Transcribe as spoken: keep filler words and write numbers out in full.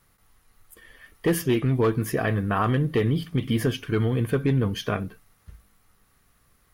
Deswegen wollten sie einen Namen, der nicht mit dieser Strömung in Verbindung stand.